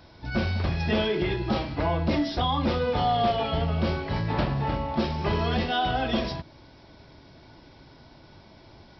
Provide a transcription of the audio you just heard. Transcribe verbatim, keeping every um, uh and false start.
Still hit my broken song of love. But I